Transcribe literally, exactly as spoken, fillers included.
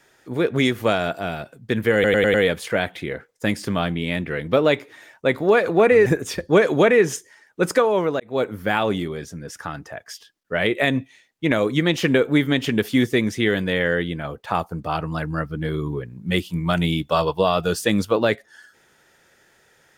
We've uh, uh, been very, very, very abstract here, thanks to my meandering. But like, like what, what is, what, what is? Let's go over like what value is in this context, right? And you know, you mentioned we've mentioned a few things here and there, you know, top and bottom line revenue and making money, blah blah blah, those things. But like,